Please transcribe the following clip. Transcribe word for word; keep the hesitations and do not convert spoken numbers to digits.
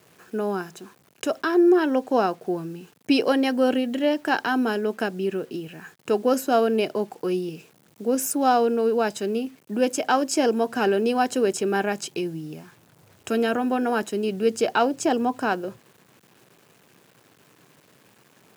nowacho. To an malo koa kuome. Pi onego ridre ka aa malo kabiro ira. To Goswao ne ok oyie. Goswao nowacho ni dweche auchiel mokalo niwacho weche marach e wiya. To Nyarombo nowacho ni dweche auchiel mokadho